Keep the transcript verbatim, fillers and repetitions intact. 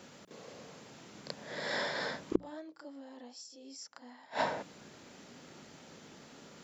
банковая российская